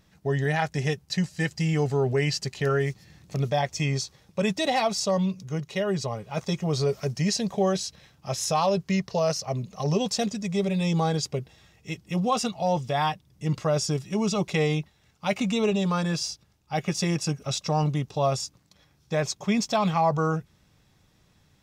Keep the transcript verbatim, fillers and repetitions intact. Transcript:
where you have to hit two fifty over a waist to carry from the back tees. But it did have some good carries on it. I think it was a, a decent course, a solid B plus. I'm a little tempted to give it an A minus, but it, it wasn't all that impressive. It was okay. I could give it an A minus. I could say it's a, a strong B plus. That's Queenstown Harbor.